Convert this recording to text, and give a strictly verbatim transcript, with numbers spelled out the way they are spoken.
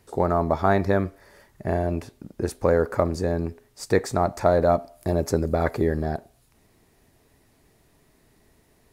going on behind him, and this player comes in, stick's not tied up, and it's in the back of your net.